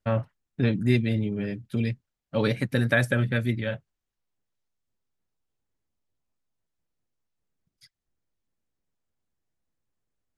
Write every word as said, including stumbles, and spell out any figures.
اه. ليه يعني بتقول ايه؟ او ايه الحته اللي انت عايز تعمل فيها فيديو يعني؟